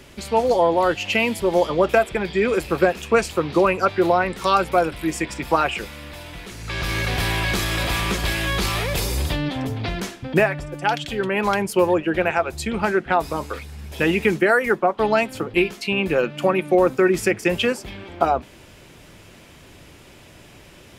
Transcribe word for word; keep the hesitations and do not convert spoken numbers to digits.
swivel or a large chain swivel, and what that's going to do is prevent twist from going up your line caused by the three sixty flasher. Next, attached to your mainline swivel, you're going to have a two hundred pound bumper. Now you can vary your bumper lengths from eighteen to twenty-four, thirty-six inches. Um,